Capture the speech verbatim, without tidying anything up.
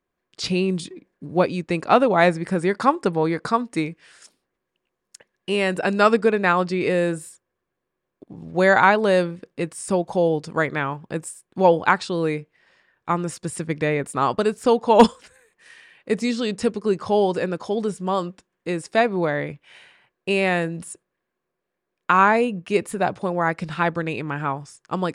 change what you think otherwise because you're comfortable, you're comfy. And another good analogy is where I live, it's so cold right now. It's, well, actually on the specific day it's not, but it's so cold. It's usually typically cold, and the coldest month is February. And I get to that point where I can hibernate in my house. I'm like,